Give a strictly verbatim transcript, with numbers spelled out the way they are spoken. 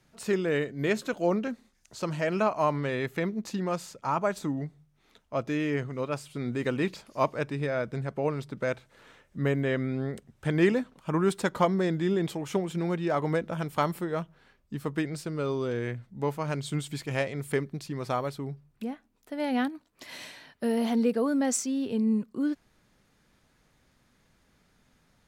til øh, næste runde, som handler om øh, femten timers arbejdsuge. Og det er noget, der sådan ligger lidt op af det her, den her borgerlønsdebat. Men øhm, Pernille, har du lyst til at komme med en lille introduktion til nogle af de argumenter, han fremfører i forbindelse med, øh, hvorfor han synes, vi skal have en femten timers arbejdsuge? Ja, det vil jeg gerne. Øh, han lægger ud med at sige, en ud